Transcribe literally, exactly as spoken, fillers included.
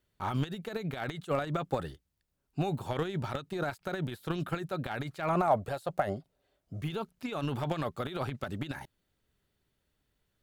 ଆମେରିକାରେ ଗାଡ଼ି ଚଳାଇବା ପରେ ମୁଁ ଘରୋଇ ଭାରତୀୟ ରାସ୍ତାରେ ବିଶୃଙ୍ଖଳିତ ଗାଡ଼ି ଚାଳନା ଅଭ୍ୟାସ ପାଇଁ ବିରକ୍ତି ଅନୁଭବ ନକରି ରହିପାରିବି ନାହିଁ।